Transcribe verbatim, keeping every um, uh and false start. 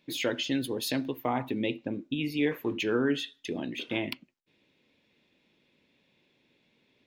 Instructions were simplified to make them easier for jurors to understand.